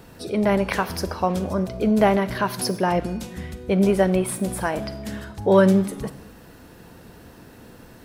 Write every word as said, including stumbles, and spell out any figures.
in deine Kraft zu kommen und in deiner Kraft zu bleiben in dieser nächsten Zeit. Und